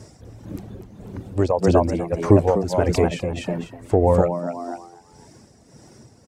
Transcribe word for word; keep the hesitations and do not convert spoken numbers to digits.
resulted in the approval of this medication for